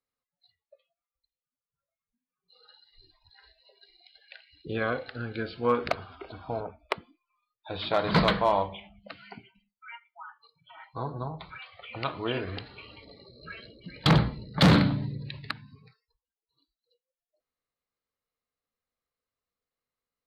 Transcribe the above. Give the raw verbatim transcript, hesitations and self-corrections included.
Yeah, and guess what? The phone has shut itself off. Oh no, not really.